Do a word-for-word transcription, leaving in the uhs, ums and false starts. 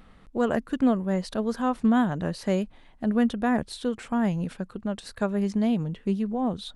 Well, I could not rest. I was half mad, I say, and went about, still trying if I could not discover his name and who he was.